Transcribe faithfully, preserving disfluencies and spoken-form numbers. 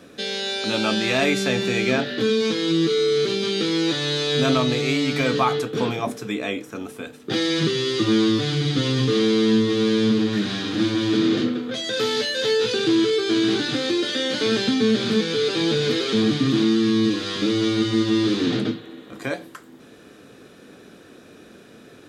And then on the A, same thing again. And then on the E, you go back to pulling off to the eighth and the fifth. Okay?